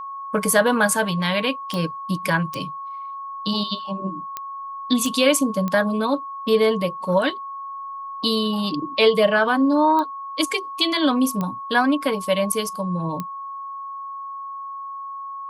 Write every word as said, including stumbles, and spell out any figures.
porque sabe más a vinagre que picante. Y, y si quieres intentar uno, pide el de col y el de rábano, es que tienen lo mismo. La única diferencia es como